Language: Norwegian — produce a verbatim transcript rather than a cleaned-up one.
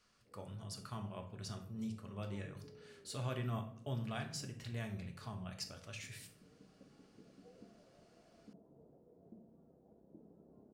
Nikon, altså kameraprodusenten Nikon, hva de har gjort. Så har de nå online, så de tilgjengelige kameraeksperter